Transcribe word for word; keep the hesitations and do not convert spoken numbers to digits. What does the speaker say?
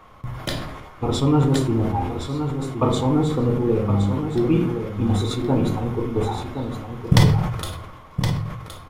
Persones destinatàries, persones, destinatàries, persones que no toleren persones, Covid i necessiten estar incorporades.